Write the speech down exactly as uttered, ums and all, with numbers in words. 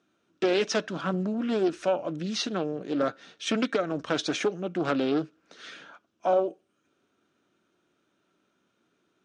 data, du har mulighed for at vise nogle, eller synliggøre nogle præstationer, du har lavet. Og